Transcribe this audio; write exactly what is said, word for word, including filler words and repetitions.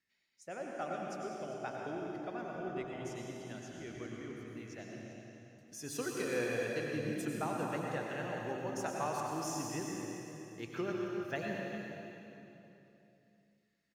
Si tu avais à nous parler un petit peu de ton parcours, puis comment le rôle des conseillers financiers a évolué au fil des années? C'est sûr que euh, dès le début, tu me parles de vingt-quatre ans, on voit pas que ça passe aussi vite. Écoute, vingt